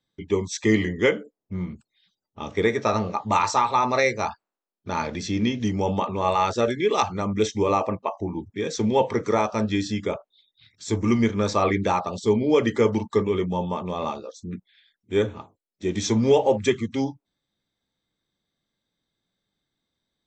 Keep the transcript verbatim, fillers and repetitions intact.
downscaling kan. Hmm. Akhirnya kita basahlah mereka. Nah, di sini di Muhammad Nur Al-Azhar inilah enam belas dua puluh delapan empat puluh ya, semua pergerakan Jessica sebelum Mirna Salihin datang semua dikaburkan oleh Muhammad Nur Al-Azhar. Ya. Jadi semua objek itu